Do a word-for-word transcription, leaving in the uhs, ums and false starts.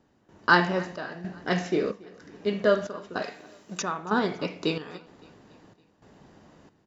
I have done I feel in terms of like drama and acting right